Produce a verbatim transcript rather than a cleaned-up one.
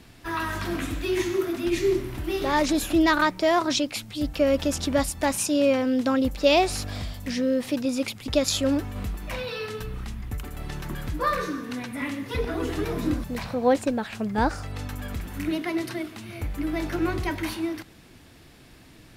Des jours et des jours. Mais... Bah, je suis narrateur, j'explique euh, qu'est-ce qui va se passer euh, dans les pièces. Je fais des explications. Bonjour, madame. Quel bonjour. Notre rôle, c'est marchand de bar. Vous voulez pas notre nouvelle commande Cappuccino?